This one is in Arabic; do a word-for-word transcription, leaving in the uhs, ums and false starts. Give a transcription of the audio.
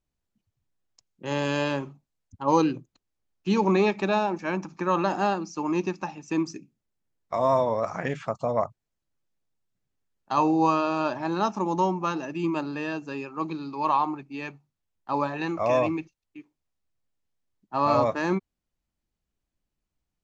أه هقول لك. في اغنيه كده مش عارف انت فاكرها ولا لا، بس اغنيه افتح يا سمسم. اه عارفها طبعا. او آه، اعلانات رمضان بقى القديمه اللي هي زي الراجل اللي ورا عمرو دياب، او اعلان اه. كريمه الشيف، او اه. فاهم.